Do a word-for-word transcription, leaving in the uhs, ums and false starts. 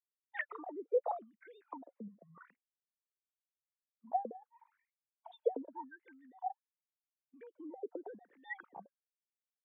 できないことなどない。